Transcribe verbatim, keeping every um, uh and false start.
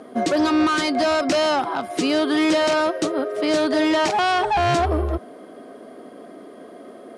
Ringing my doorbell, I feel the love, I feel the love.